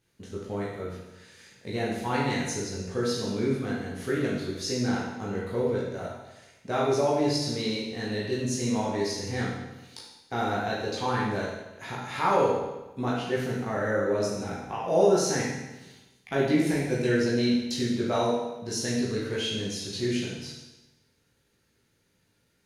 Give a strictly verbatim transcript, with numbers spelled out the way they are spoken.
to the point of, again, finances and personal movement and freedoms. We've seen that under COVID. That that was obvious to me, and it didn't seem obvious to him uh, at the time that h- how much different our era was than that. All the same, I do think that there's a need to develop distinctively Christian institutions.